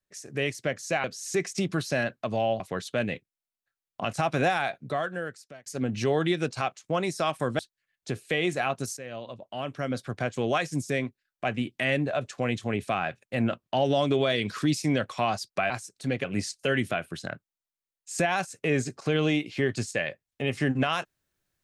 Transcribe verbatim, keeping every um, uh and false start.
they expect SaaS sixty percent of all software spending. On top of that, Gartner expects a majority of the top twenty software vendors to phase out the sale of on-premise perpetual licensing by the end of twenty twenty-five, and along the way, increasing their costs by to make at least thirty-five percent. SaaS is clearly here to stay. And if you're not